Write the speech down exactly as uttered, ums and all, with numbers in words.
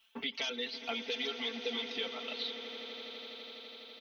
tropicales anteriormente mencionadas.